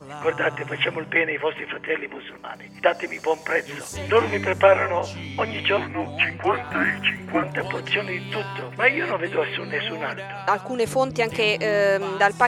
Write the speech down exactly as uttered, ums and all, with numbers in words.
Guardate, facciamo il bene ai vostri fratelli musulmani, datemi buon prezzo. Loro mi preparano ogni giorno cinquanta e cinquanta porzioni di tutto, ma io non vedo nessun altro. Alcune fonti anche eh, dal Pakistan